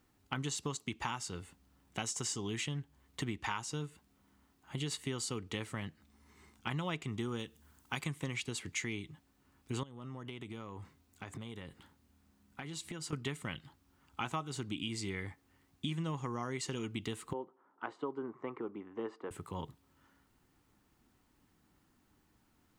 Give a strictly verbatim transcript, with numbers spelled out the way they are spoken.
I'm just supposed to be passive. That's the solution? To be passive? I just feel so different. I know I can do it. I can finish this retreat. There's only one more day to go. I've made it. I just feel so different. I thought this would be easier. Even though Harari said it would be difficult, I still didn't think it would be this difficult.